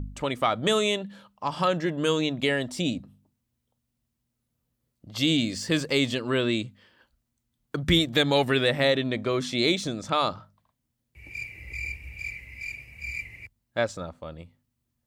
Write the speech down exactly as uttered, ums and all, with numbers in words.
twenty-five million, one hundred million guaranteed. Jeez, his agent really beat them over the head in negotiations, huh? That's not funny.